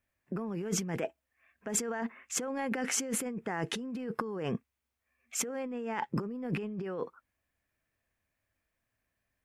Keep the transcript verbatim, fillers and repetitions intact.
ごごよじまで。場所は生涯学習センター金龍公園。省エネやゴミの減量、